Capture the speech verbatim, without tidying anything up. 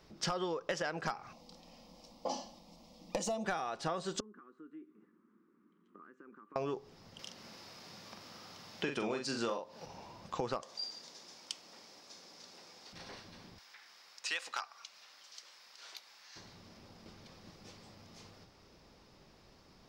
插入 S M 卡 ，S M 卡常用是中卡的设计，把 S M 卡放入，对准位置之后扣上。T F 卡。